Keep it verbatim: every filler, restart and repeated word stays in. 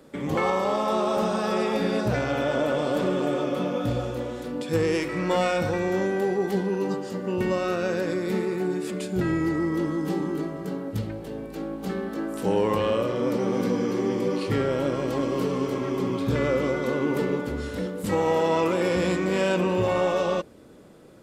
My hand, take my whole life too, for I can't help falling in love.